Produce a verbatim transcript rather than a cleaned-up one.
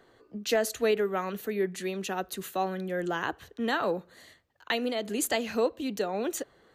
just wait around for your dream job to fall in your lap. No. I mean, at least I hope you don't.